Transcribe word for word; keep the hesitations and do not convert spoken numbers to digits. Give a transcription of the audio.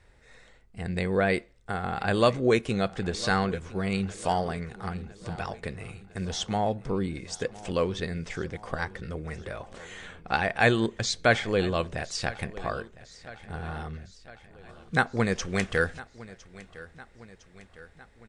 And they write, uh, I love waking up to the sound of rain falling on the balcony and the small breeze that flows in through the crack in the window. I, I especially love that second part. Um, not when it's winter.